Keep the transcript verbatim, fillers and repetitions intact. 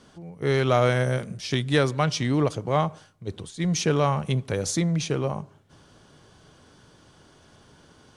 שהגיע הזמן שיהיו לחברה מטוסים שלה, עם טייסים משלה.